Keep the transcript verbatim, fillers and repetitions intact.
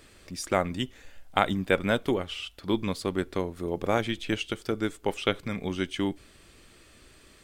Islandii, a internetu aż trudno sobie to wyobrazić jeszcze wtedy w powszechnym użyciu.